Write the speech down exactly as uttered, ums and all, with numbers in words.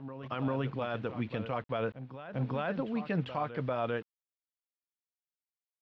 I'm really glad that we can talk about it. I'm glad that we can talk about it